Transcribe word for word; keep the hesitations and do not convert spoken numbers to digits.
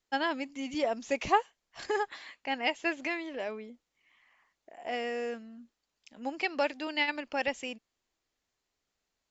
انا امد ايدي امسكها. كان احساس جميل قوي. أم، ممكن برضو نعمل باراسيل.